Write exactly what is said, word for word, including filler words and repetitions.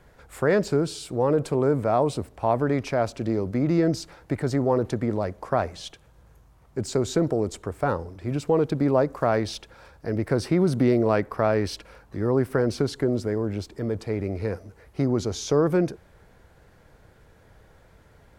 Francis wanted to live vows of poverty, chastity, obedience because he wanted to be like Christ. It's so simple, it's profound. He just wanted to be like Christ, and because he was being like Christ, the early Franciscans, they were just imitating him. He was a servant.